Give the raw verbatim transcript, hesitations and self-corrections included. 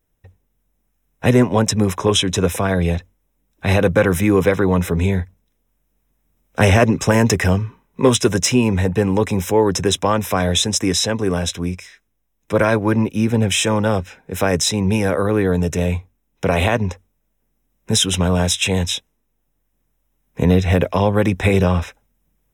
I didn't want to move closer to the fire yet. I had a better view of everyone from here. I hadn't planned to come. Most of the team had been looking forward to this bonfire since the assembly last week, but I wouldn't even have shown up if I had seen Mia earlier in the day, but I hadn't. This was my last chance. And it had already paid off.